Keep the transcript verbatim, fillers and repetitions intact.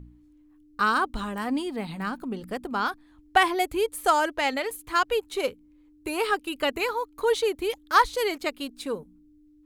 આ ભાડાની રહેણાંક મિલકતમાં પહેલેથી જ સૌર પેનલ્સ સ્થાપિત છે, તે હકીકતે હું ખુશીથી આશ્ચર્યચકિત છું.